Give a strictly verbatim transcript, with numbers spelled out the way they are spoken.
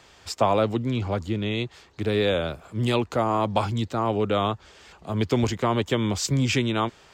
stálé vodní hladiny, kde je mělká, bahnitá voda a my tomu říkáme těm sníženinám.